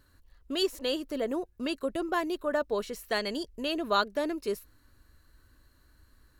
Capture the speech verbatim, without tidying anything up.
మీ స్నేహితులను, మీ కుటుంబాన్ని కూడా పోషిస్తానని నేను వాగ్దానం చేస్తున్నాను.